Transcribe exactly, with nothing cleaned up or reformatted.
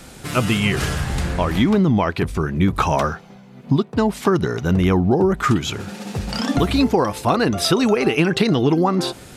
of the year. Are you in the market for a new car? Look no further than the Aurora Cruiser. Looking for a fun and silly way to entertain the little ones?